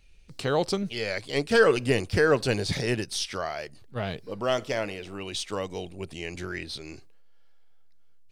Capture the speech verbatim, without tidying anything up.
Carrollton? Yeah, and Carroll again, Carrollton has hit its stride. Right. But Brown County has really struggled with the injuries, and